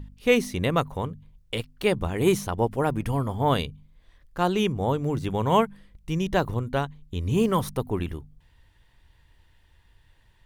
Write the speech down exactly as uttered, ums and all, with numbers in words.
সেই চিনেমাখন একেবাৰেই চাব পৰা বিধৰ নহয়। কালি মই মোৰ জীৱনৰ তিনিটা ঘণ্টা এনেই নষ্ট কৰিলোঁ।